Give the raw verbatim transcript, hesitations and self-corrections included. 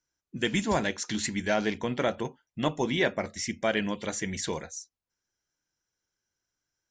Debido a la exclusividad del contrato, no podía participar en otras emisoras.